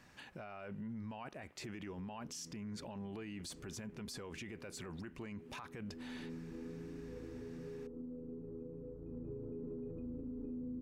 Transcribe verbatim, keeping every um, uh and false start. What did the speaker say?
Uh, mite activity or mite stings on leaves present themselves. You get that sort of rippling, puckered